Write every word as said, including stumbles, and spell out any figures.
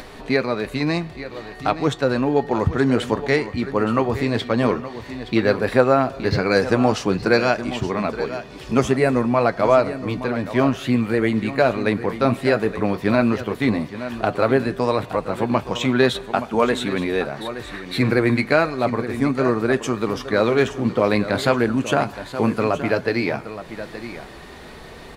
Tierra de Cine apuesta de nuevo por los premios Forqué y por el nuevo cine español, y desde Geda les agradecemos su entrega y su gran apoyo. No sería normal acabar mi intervención sin reivindicar la importancia de promocionar nuestro cine a través de todas las plataformas posibles, actuales y venideras, sin reivindicar la protección de los derechos de los creadores junto a la incansable lucha contra la piratería.